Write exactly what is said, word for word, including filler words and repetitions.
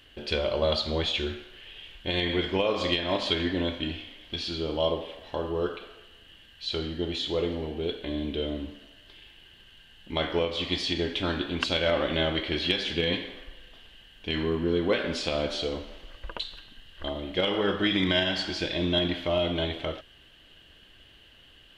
It uh, allows moisture. And with gloves, again, also you're going to be, this is a lot of hard work, so you're going to be sweating a little bit. And um, my gloves, you can see they're turned inside out right now because yesterday they were really wet inside. So uh, you got to wear a breathing mask. It's an N ninety-five, ninety-five.